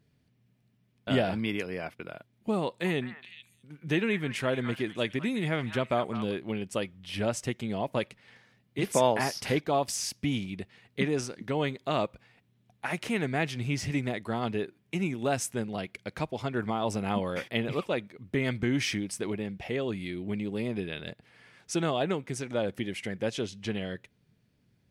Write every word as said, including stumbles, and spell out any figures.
uh, yeah. immediately after that. Well, and they don't even try to make it like they didn't even have him jump out when the when it's like just taking off. Like it's at takeoff speed. It is going up. I can't imagine he's hitting that ground at any less than like a couple hundred miles an hour, and it looked like bamboo shoots that would impale you when you landed in it. So no, I don't consider that a feat of strength. That's just generic.